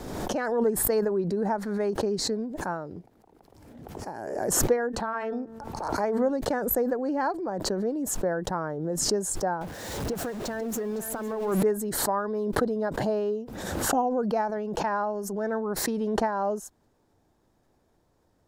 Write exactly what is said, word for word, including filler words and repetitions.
can't really say that we do have a vacation. Um, uh, spare time, I really can't say that we have much of any spare time. It's just uh, different times in the summer we're busy farming, putting up hay. Fall we're gathering cows. Winter we're feeding cows.